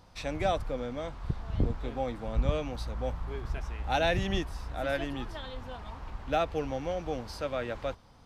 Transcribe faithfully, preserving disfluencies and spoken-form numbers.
Chien de garde quand même, hein. Ouais. Donc euh, bon, ils voient un homme, on sait, bon. Oui, ça c'est. À la limite, à la limite. Vers les hommes, hein. Là pour le moment, bon, ça va, il n'y a pas.